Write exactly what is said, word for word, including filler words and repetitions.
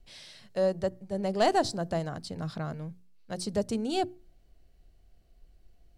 Da, da ne gledaš na taj način na hranu. Znači da ti nije